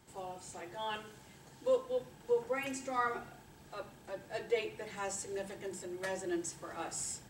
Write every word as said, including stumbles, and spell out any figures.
fall of Saigon. We'll, we'll, we'll brainstorm a, a, a date that has significance and resonance for us.